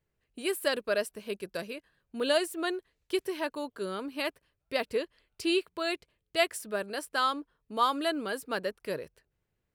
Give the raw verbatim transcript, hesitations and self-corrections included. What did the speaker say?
یہِ سرپرست ہٮ۪کہِ تۄہہِ مُلٲزِمن کِتھہٕ ہٮ۪کو کٲم ہٮ۪تھ پٮ۪ٹھٕ ٹھیٖک پٲٹھۍ ٹیكس برنس تام معاملن منٛز مدتھ کٔرِتھ ۔